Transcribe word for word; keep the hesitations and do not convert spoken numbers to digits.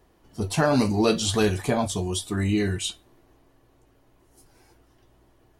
The term of the Legislative Council was three years.